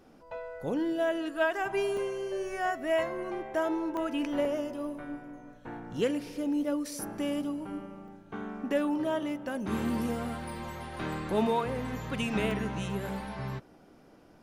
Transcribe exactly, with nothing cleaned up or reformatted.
Con la algarabía de un tamborilero y el gemir austero de una letanía, como el primer día